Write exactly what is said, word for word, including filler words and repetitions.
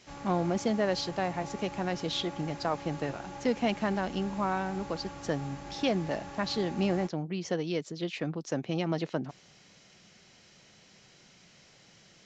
哦，我们现在的时代还是可以看到一些视频的照片，对吧？这个可以看到樱花，如果是整片的，它是没有那种绿色的叶子，就全部整片，要么就粉红。